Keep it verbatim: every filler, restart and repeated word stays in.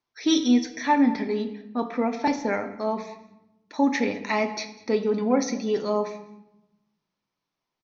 He is currently a professor of poetry at the University of